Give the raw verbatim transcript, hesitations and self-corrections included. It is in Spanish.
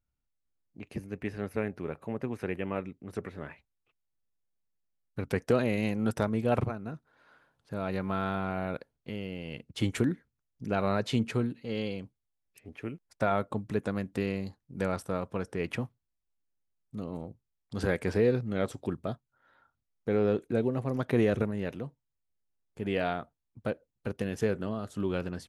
Y aquí es donde empieza nuestra aventura. ¿Cómo te gustaría llamar nuestro personaje? Perfecto. Eh, nuestra amiga rana se va a llamar eh, Chinchul. La rana Chinchul eh, ¿Chinchul? está completamente devastada por este hecho. No, no sabía qué hacer, no era su culpa, pero de, de alguna forma quería remediarlo. Quería per- pertenecer, ¿no? A su lugar de